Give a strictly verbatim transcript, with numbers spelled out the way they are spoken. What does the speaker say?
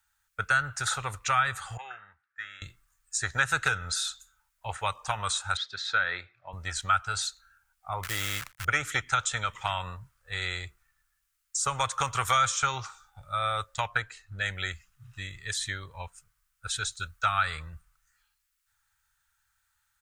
But then to sort of drive home the significance of what Thomas has to say on these matters, I'll be briefly touching upon a somewhat controversial uh, topic, namely the issue of assisted dying.